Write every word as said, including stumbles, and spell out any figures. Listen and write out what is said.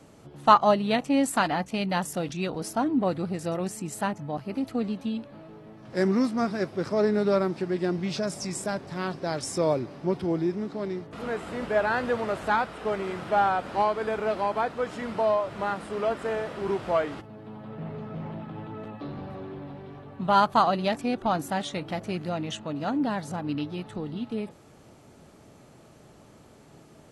فعالیت صنعت نساجی استان با دو هزار و سیصد واحد تولیدی. امروز من افتخار اینو دارم که بگم بیش از سیصد طرح در سال ما تولید میکنیم. تونستیم برندمون رو ثبت کنیم و قابل رقابت باشیم با محصولات اروپایی. و فعالیت پانصد شرکت دانش بنیان در زمینه تولید